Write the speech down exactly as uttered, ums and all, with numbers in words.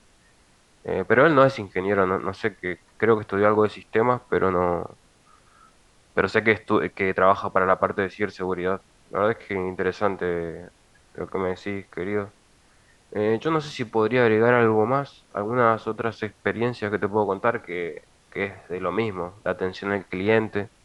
Eh, pero él no es ingeniero, no, no sé qué, creo que estudió algo de sistemas, pero no, pero sé que, estu- que trabaja para la parte de ciberseguridad. La verdad es que interesante lo que me decís, querido. Eh, yo no sé si podría agregar algo más, algunas otras experiencias que te puedo contar que, que es de lo mismo, la atención al cliente.